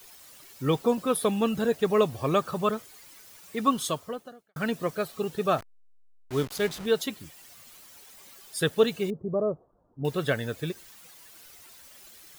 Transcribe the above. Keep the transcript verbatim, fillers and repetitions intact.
लोकंक संबंधरे केवल भल खबर एवं सफलतार कहानी प्रकाश करुथिबा वेबसाइट्स भी अछि कि सेपरि केही थिबार मु तो जानि नथिली।